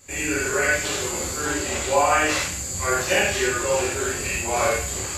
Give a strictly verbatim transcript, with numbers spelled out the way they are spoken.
Either direction was thirty feet wide. Our tent here is only thirty feet wide.